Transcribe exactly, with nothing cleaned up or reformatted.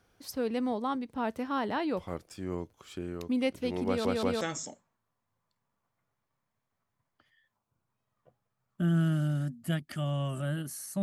söylemi olan bir parti hala yok. Parti yok, şey yok. Milletvekili baş, yok. Baş, baş, baş. Euh, d'accord.